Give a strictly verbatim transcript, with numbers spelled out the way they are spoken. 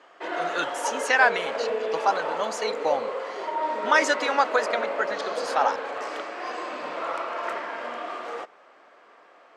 Eu, eu sinceramente, eu tô falando, eu não sei como. Mas eu tenho uma coisa que é muito importante que eu preciso falar.